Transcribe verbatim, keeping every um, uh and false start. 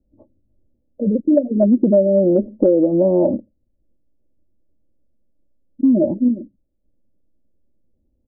できないが武器ではないんですけれども、うん、